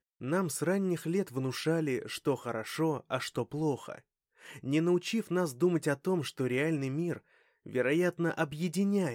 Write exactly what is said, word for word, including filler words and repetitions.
Нам с ранних лет внушали, что хорошо, а что плохо, не научив нас думать о том, что реальный мир, вероятно, объединяет